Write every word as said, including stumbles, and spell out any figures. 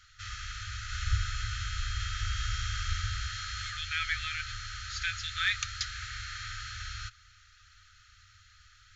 Orbital Navi loaded. Stencil night.